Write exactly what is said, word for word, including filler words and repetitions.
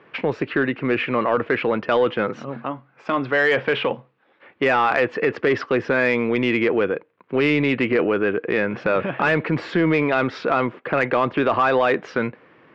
National Security Commission on Artificial Intelligence. Oh, wow. Sounds very official. Yeah, it's it's basically saying we need to get with it. We need to get with it. And so I am consuming, I'm, I'm kind of gone through the highlights and